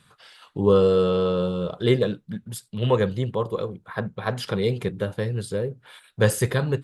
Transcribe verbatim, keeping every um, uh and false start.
و ليه لأ- بس هما جامدين برضو قوي، محد- محدش كان ينكر ده، فاهم ازاي؟ بس كم